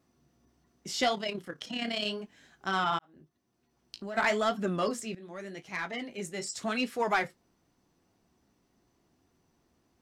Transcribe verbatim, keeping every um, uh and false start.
shelving for canning. Um, what I love the most, even more than the cabin, is this twenty-four by